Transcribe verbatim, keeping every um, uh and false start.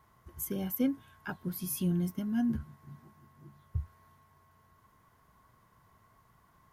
se hacen a posiciones de mando.